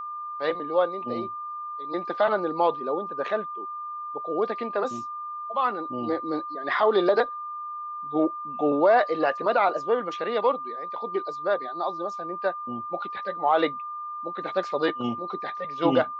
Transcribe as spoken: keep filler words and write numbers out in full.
فاهم اللي هو ان انت م. ايه، ان انت فعلا الماضي لو انت دخلته بقوتك انت بس م. طبعا م. م. يعني حول الله ده جو جواه الاعتماد على الاسباب البشريه برضو، يعني انت خد بالاسباب. يعني انا قصدي مثلا ان انت م. ممكن تحتاج معالج، ممكن تحتاج صديق، م. ممكن تحتاج زوجه،